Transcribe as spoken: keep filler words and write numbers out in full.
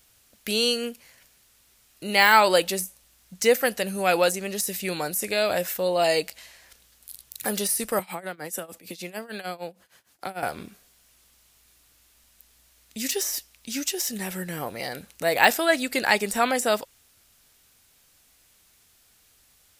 being now, like, just different than who I was even just a few months ago. I feel like I'm just super hard on myself because you never know, um, you just, you just never know, man. Like, I feel like you can, I can tell myself